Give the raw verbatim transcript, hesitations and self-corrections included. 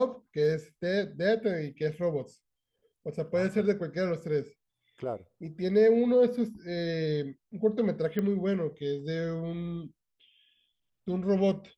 que es Death y que es Robots. O sea, puede ser de cualquiera de los tres. Claro. Y tiene uno de esos, eh, un cortometraje muy bueno, que es de un, de un robot